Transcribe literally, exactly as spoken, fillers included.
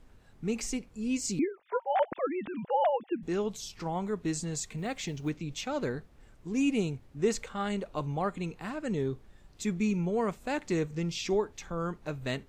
makes it easier for all parties involved to build stronger business connections with each other, leading this kind of marketing avenue to be more effective than short-term event